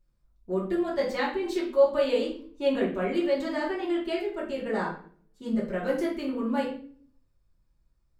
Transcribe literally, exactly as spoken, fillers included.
ஒட்டுமொத்த சாம்பியன்ஷிப் கோப்பையை எங்கள் பள்ளி வென்றதாக நீங்கள் கேள்விப்பட்டீர்களா? இந்த பிரபஞ்சத்தின் உண்மை!